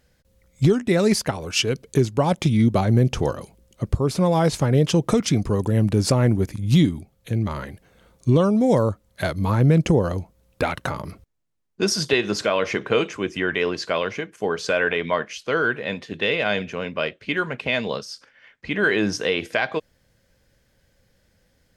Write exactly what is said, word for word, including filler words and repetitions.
Your Daily Scholarship is brought to you by Mentoro, a personalized financial coaching program designed with you in mind. Learn more at my mentoro dot com. This is Dave the Scholarship Coach with Your Daily Scholarship for Saturday, March third, and today I am joined by Peter McCandless. Peter is a faculty